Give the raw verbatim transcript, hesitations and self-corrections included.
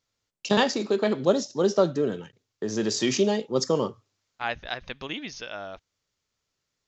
Can I ask you a quick question? What is what is Doug doing tonight? Is it a sushi night? What's going on? I th- I th- believe he's uh